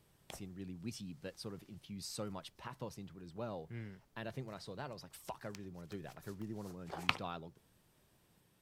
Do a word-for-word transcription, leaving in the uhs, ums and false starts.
and really witty, but sort of infused so much pathos into it as well. Mm. And I think when I saw that, I was like, fuck, I really want to do that. Like, I really want to learn to use dialogue